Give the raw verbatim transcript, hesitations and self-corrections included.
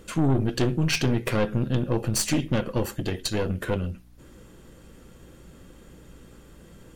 Tool, mit dem Unstimmigkeiten in OpenStreetMap aufgedeckt werden können.